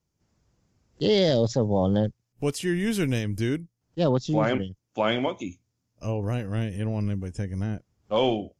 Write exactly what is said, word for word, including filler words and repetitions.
Yeah, what's up, Walnut? What's your username, dude? Yeah, what's your Flying, username? Flying Monkey. Oh, right, right. You don't want anybody taking that. Oh.